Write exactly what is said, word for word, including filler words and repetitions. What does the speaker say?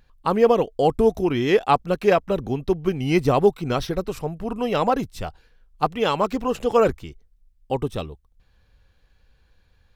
আমি আমার অটো করে আপনাকে আপনার গন্তব্যে নিয়ে যাব কিনা সেটা তো সম্পূর্ণই আমার ইচ্ছা। আপনি আমাকে প্রশ্ন করার কে? অটো চালক